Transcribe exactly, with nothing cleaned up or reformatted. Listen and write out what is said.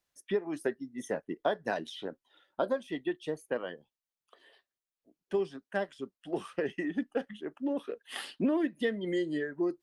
первой статьи десятой. А дальше? А дальше идет часть вторая. Тоже так же плохо или так же плохо. Но, тем не менее, вот